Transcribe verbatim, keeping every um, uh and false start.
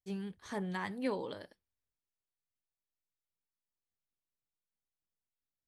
已经很难有了。